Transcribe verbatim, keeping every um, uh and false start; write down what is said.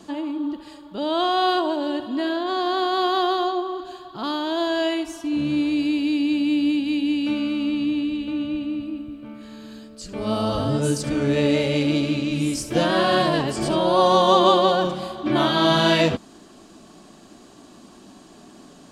But now I see 'twas grace that taught my